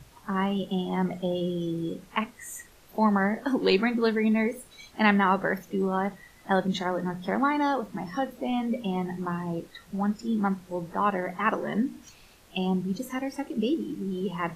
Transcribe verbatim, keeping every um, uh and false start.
I am a ex-former labor and delivery nurse, and I'm now a birth doula. I live in Charlotte, North Carolina with my husband and my twenty-month-old daughter, Adeline, and we just had our second baby. We had